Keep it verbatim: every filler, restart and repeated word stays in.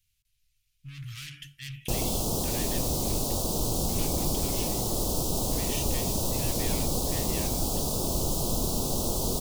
Nun halt endlich deinen Mund, Mamataschi, wischte Silvia verärgert.